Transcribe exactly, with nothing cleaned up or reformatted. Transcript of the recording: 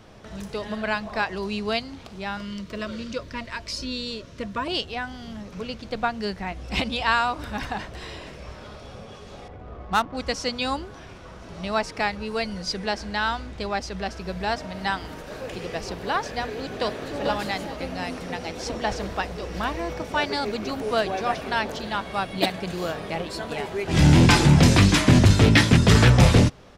untuk memerangkap Loh Wee Wen yang telah menunjukkan aksi terbaik yang boleh kita banggakan. Ni Au mampu tersenyum menewaskan Wee Wen sebelas enam, tewas sebelas tiga belas, menang tiga belas sebelas dan menutup perlawanan dengan kemenangan sebelas empat untuk mara ke final berjumpa Joshna Chinappa pilihan kedua dari India.